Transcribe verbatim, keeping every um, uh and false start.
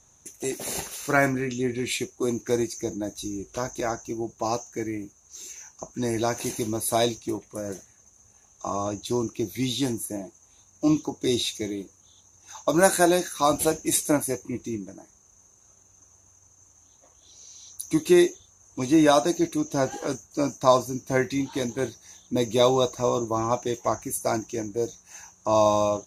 Primary leadership को encourage करना चाहिए ताकि आके वो बात करें अपने इलाके के मसाइल के ऊपर, जो उनके विजन्स हैं उनको पेश करें। और मेरा ख्याल है खान साहब इस तरह से अपनी टीम बनाए, क्योंकि मुझे याद है कि टू थाउजेंड थर्टीन के अंदर मैं गया हुआ था और वहाँ पे पाकिस्तान के अंदर